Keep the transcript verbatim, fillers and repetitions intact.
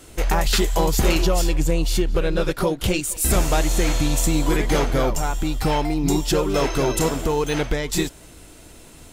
I shit on stage, y'all niggas ain't shit but another cold case. Somebody say D C with a go-go. Poppy call me mucho loco. Told him throw it in a bag, just